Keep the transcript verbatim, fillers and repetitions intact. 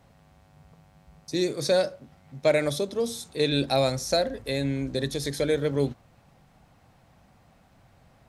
Sí, o sea, para nosotros el avanzar en derechos sexuales y reproductivos